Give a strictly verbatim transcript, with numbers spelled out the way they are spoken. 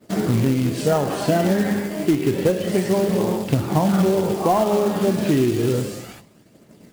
Be self-centered, egotistical, to humble followers of Jesus.